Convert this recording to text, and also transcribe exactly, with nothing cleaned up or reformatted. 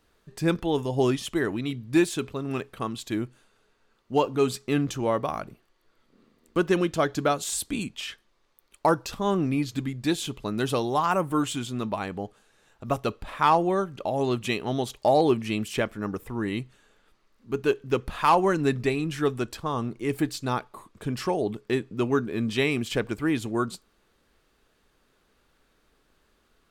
temple of the Holy Spirit. We need discipline when it comes to what goes into our body. But then we talked about speech. Our tongue needs to be disciplined. There's a lot of verses in the Bible about the power, all of James, almost all of James chapter number three, but the, the power and the danger of the tongue if it's not c- controlled. It, the word in James chapter three is the words